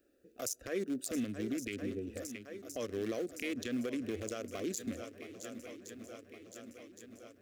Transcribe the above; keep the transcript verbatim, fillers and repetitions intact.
अस्थायी रूप से मंजूरी दे दी गई है और रोल आउट के जनवरी दो हज़ार बाईस में